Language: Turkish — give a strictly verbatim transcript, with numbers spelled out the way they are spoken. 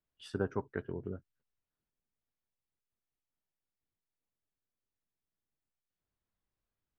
İkisi de çok kötü burada.